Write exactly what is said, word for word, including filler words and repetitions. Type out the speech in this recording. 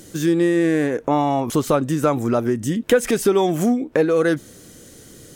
Unis en soixante-dix ans, vous l'avez dit. Qu'est-ce que selon vous, elle aurait